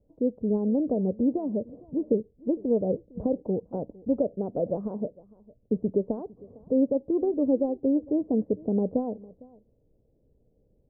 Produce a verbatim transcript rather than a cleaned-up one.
के क्रियान्वयन का नतीजा है जिसे विश्व भर को अब भुगतना पड़ रहा है। इसी के साथ तेईस अक्टूबर दो हजार तेईस के संक्षिप्त समाचार